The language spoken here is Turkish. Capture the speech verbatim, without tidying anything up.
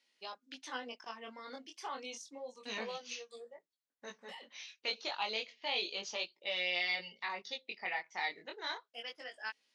Ya bir tane kahramana bir tane ismi olur falan diye böyle. Peki Alexey, eee, şey, eee, erkek bir karakterdi, değil mi? Evet, evet. Er